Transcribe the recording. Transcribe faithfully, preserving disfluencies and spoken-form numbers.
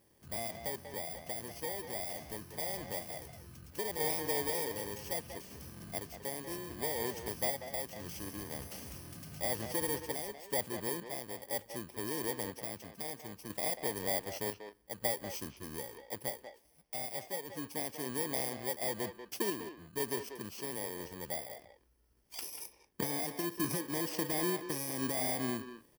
and expanding roles for that parts of the city events. As exhibitors tonight, Stephanie Root and F two created and Transit Tanton Chief Operating Officer about the C P O. Okay, uh, I start with you, Transit, in your mind, what are the two biggest concern areas in the valley? Uh, I think you hit most of them, and um,